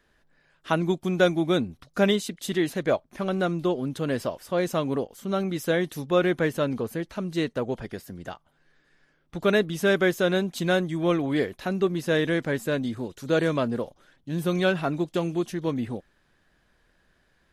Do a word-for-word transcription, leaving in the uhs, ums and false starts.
한국 군당국은 북한이 십칠일 새벽 평안남도 온천에서 서해상으로 순항미사일 두 발을 발사한 것을 탐지했다고 밝혔습니다. 북한의 미사일 발사는 지난 유월 오일 탄도미사일을 발사한 이후 두 달여 만으로 윤석열 한국 정부 출범 이후